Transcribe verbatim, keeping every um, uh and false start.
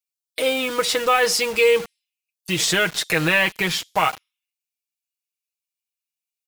Em merchandising, em t-shirts, canecas, pá.